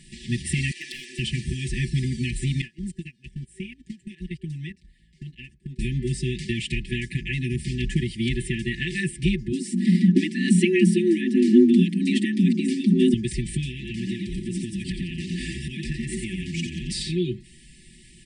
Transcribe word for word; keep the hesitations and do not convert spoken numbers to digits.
Mit Zehner Kinder Sascha Preuß, elf Minuten nach sieben. Insgesamt machen zehn Kultureinrichtungen mit und acht Programmbusse der Stadtwerke. Einer davon natürlich wie jedes Jahr der R S G-Bus mit Singer-Songwriter an Bord. Und die stellen euch diese Woche mal so ein bisschen vor, damit ihr auch wisst, was euch erwartet. Heute ist ihr am Start. So.